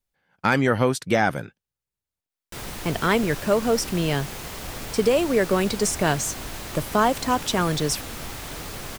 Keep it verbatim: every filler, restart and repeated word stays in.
I'm your host, Gavin. And I'm your co-host, Mia. Today we are going to discuss the five top challenges